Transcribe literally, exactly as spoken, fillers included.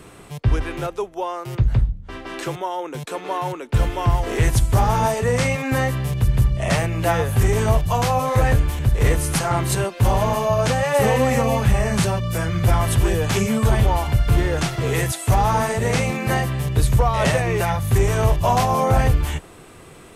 with another one. Come on, come on, come on. It's Friday night and yeah. I feel alright. It's time to party. Throw your hands up and bounce with yeah. me right. Come on, yeah. It's Friday night. It's Friday and I feel alright.